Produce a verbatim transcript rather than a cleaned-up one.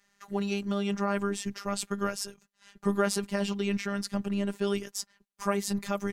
twenty-eight million drivers who trust Progressive. Progressive Casualty Insurance Company and Affiliates. Price and coverage.